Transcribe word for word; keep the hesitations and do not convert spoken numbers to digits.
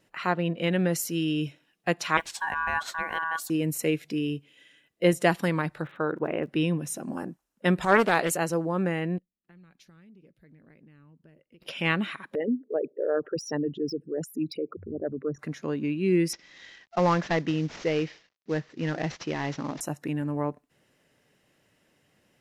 having intimacy attached to intimacy and safety is definitely my preferred way of being with someone. And part of that is, as a woman, I'm not trying to get pregnant right now, but it can happen. Like, there are percentages of risk you take with whatever birth control you use, alongside being safe with, you know, S T Is and all that stuff being in the world.